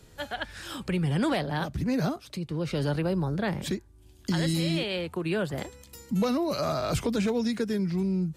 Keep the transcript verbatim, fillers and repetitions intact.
Primera novel·la? La primera. Hosti, tu, això és arribar i moldre, eh? Sí. Ha de ser curiós, eh? Bueno, escolta, això vol dir que tens un